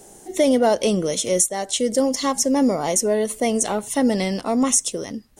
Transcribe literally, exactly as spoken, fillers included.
The thing about English is that you don't have to memorize whether things are feminine or masculine.